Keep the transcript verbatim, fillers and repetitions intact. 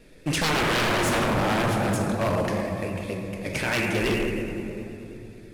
He tried to write myself alive, and I was like, oh, okay, I, I, I kind of get it.